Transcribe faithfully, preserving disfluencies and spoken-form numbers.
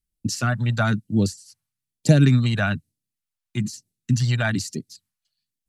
inside me that was telling me that it's, it's the United States.